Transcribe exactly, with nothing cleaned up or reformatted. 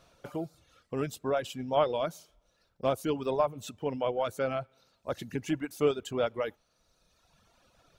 or inspiration in my life, and I feel with the love and support of my wife Anna, I can contribute further to our great